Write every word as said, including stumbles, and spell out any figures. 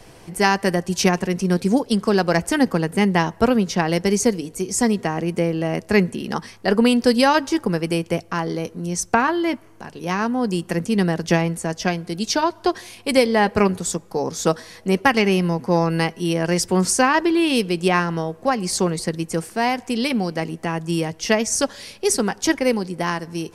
Realizzata da T C A Trentino tivù in collaborazione con l'azienda provinciale per i servizi sanitari del Trentino. L'argomento di oggi, come vedete alle mie spalle, parliamo di Trentino Emergenza centodiciotto e del pronto soccorso. Ne parleremo con i responsabili, vediamo quali sono i servizi offerti, le modalità di accesso, insomma cercheremo di darvi